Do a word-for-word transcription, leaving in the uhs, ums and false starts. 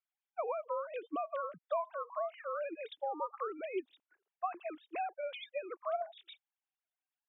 However, his mother, Doctor Crusher, and his former crewmates find him snappish in the breast.